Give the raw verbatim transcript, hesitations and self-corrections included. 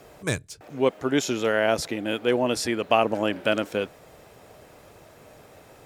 Mint. What producers are asking, they want to see the bottom line benefit